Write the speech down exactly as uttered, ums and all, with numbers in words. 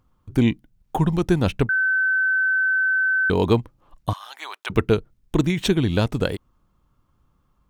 ത്തിൽ കുടുംബത്തെ നഷ്ട ലോകം ആകെ ഒറ്റപ്പെട്ട് പ്രതീക്ഷകളില്ലാത്തതായി.